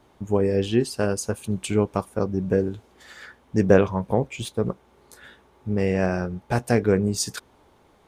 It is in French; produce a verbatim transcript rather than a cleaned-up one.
voyager, ça, ça finit toujours par faire des belles, des belles rencontres, justement. Mais euh, Patagonie, c'est